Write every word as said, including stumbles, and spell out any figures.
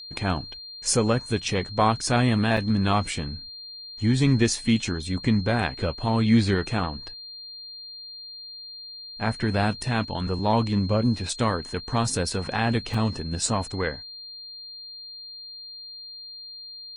account, select the checkbox I am admin option. Using this features you can back up all user account. After that, tap on the login button to start the process of add account in the software.